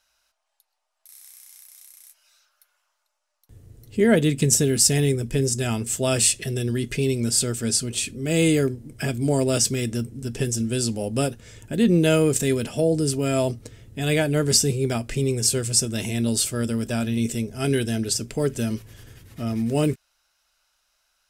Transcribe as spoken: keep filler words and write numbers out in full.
Here I did consider sanding the pins down flush and then repainting the surface, which may or have more or less made the, the pins invisible, but I didn't know if they would hold as well, and I got nervous thinking about painting the surface of the handles further without anything under them to support them. Um, one